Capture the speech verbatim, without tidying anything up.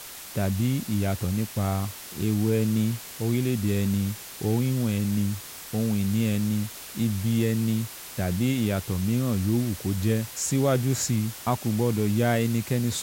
tàbí ìyàtọ̀ nípa ewu ẹni, orílẹ̀-èdè ẹni, oríwọ̀n ẹni, ohun ìní ẹni, ibi ẹni tàbí ìyàtọ̀ mìíràn yòówù kó jẹ́. Síwájú sí i, a kò gbọdọ̀ ya ẹnikẹ́ni